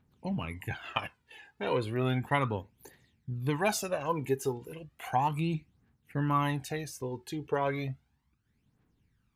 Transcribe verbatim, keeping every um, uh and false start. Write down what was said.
Oh my God, that was really incredible. The rest of the album gets a little proggy for my taste, a little too proggy.